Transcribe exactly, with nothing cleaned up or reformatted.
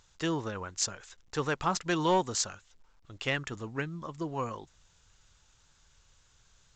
Still they went south, till they passed below the South, and came to the rim of the world.